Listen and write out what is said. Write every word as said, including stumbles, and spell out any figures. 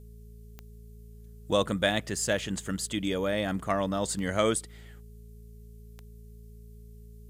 Welcome back to Sessions from Studio A. I'm Carl Nelson, your host.